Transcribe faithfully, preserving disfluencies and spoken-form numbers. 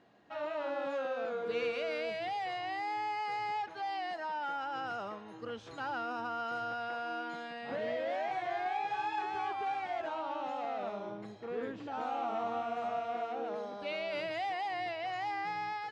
Krishna Jai Ram Krishna